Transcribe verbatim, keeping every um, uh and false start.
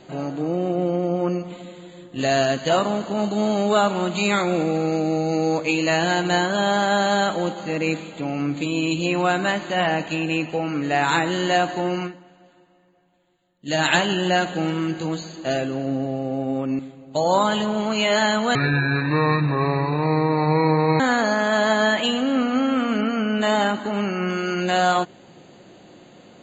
لا تركضوا وارجعوا إلى ما أترفتم فيه ومساكنكم لعلكم لعلكم تسألون قالوا يا ويلنا إنا كنا